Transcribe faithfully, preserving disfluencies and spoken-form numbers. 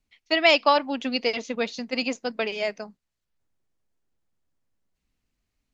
फिर मैं एक और पूछूंगी तेरे से क्वेश्चन, तेरी किस्मत बढ़िया है तो।